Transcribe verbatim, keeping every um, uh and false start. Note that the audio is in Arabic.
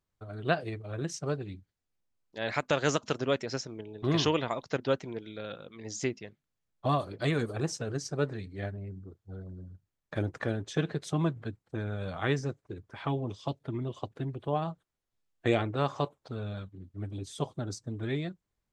لا يبقى لسه بدري. يعني حتى الغاز اكتر دلوقتي اساسا من ال- امم كشغل اكتر دلوقتي من ال- من الزيت يعني. اه ايوه، يبقى لسه لسه بدري يعني. ب- آه، كانت كانت شركة سوميت بت آه، عايزة ت- تحول خط من الخطين بتوعها. هي عندها خط آه، من السخنة لاسكندرية،